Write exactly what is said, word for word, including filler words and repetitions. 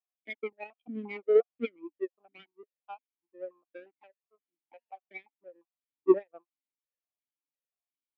People watching my work series is on my rooftop during the very high season. I like that. And yeah.